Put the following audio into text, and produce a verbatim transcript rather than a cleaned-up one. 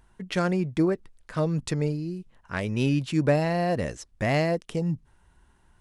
Johnny Do It, come to me. I need you bad as bad can